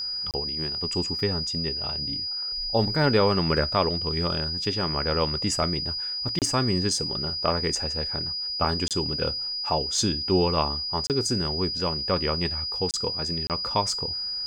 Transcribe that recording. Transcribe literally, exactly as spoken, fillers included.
头里面、啊、都做出非常经典的案例。哦、我们刚才聊完了我们两大龙头以后，那接下来我们聊聊我们第三名、啊啊、第三名是什么呢？大家可以猜猜看、啊、答案就是我们的好事多啦、啊、这个字呢，我也不知道你到底要念它 Costco 还是念它 Costco。